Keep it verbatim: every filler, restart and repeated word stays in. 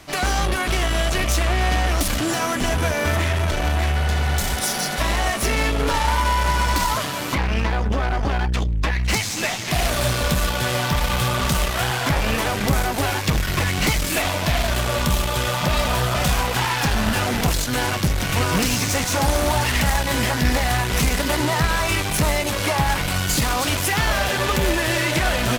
좋아하는 하나 그건 난 나일 테니까 차원이 다른 묻는 열고